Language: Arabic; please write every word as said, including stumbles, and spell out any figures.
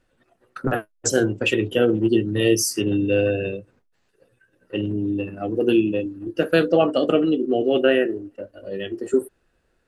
مثلا الفشل الكامل اللي بيجي للناس، ال- الامراض اللي انت فاهم طبعا، انت ادرى مني بالموضوع ده يعني. انت يعني انت شوف